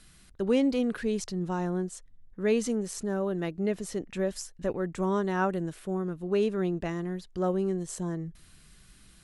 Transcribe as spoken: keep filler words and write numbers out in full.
The wind increased in violence, raising the snow in magnificent drifts that were drawn out in the form of wavering banners blowing in the sun.